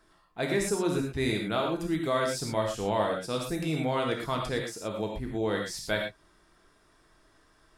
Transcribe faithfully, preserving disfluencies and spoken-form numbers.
I guess it was a theme, not with regards to martial arts. I was thinking more in the context of what people were expecting.